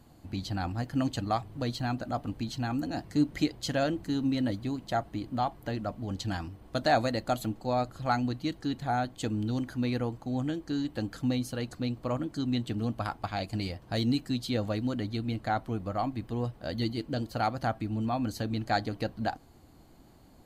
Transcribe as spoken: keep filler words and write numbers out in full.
ปีชนามให้ขนมฉันล้อใบชนามแต่ดอกเป็นปีชนามนั่นอ่ะคือเพียเชิญคือเมียนอายุจับปีดอกเตยดอกบุญชนามแต่แต่ไว้เด็กก่อนสมควรคลังบุตรยึดคือท่าจำนวนขมิ้นโรงกูนั่นคือตั้งขมิ้นใส่ขมิ้นโปรนั่นคือเมียนจำนวนปะหะปะหายขณีไอ้นี่คือเชี่ยวไว้เมื่อเดี๋ยวเมียนกาปลุยบร้อมปีปลัวเยอะๆดังสระพัฒนาปีมุนม้ามันใส่เมียนกายกจัดดะ